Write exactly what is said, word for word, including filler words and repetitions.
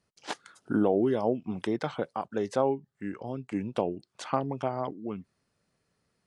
老友唔記得去鴨脷洲漁安苑道參加換